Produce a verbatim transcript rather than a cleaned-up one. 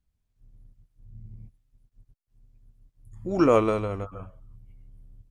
Ouh là là là là là.